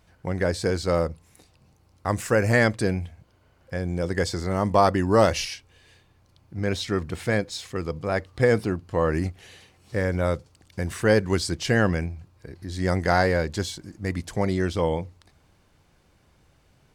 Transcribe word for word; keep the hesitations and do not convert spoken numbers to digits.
One guy says, uh, I'm Fred Hampton, and the other guy says, and I'm Bobby Rush, Minister of Defense for the Black Panther Party. And uh, and Fred was the chairman. He's a young guy, uh, just maybe twenty years old.